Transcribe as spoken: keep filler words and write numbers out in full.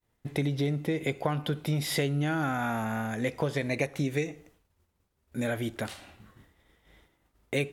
intelligente e quanto ti insegna le cose negative nella vita. E